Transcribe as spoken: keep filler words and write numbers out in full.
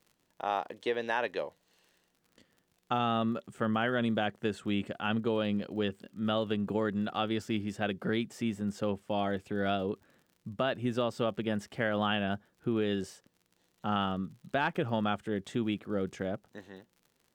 uh, giving that a go. Um, for my running back this week, I'm going with Melvin Gordon. Obviously, he's had a great season so far throughout, but he's also up against Carolina, who is um, back at home after a two-week road trip. Mm-hmm.